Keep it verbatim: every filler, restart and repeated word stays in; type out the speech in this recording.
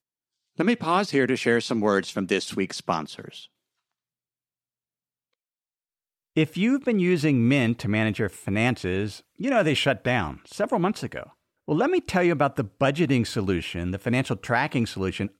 Let me pause here to share some words from this week's sponsors. If you've been using Mint to manage your finances, you know they shut down several months ago. Well, let me tell you about the budgeting solution, the financial tracking solution